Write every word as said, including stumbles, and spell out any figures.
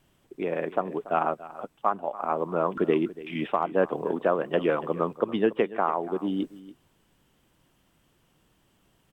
嘅生活啊，返學啊咁樣，佢哋住法咧同澳洲人一樣咁樣，咁變咗即係教嗰啲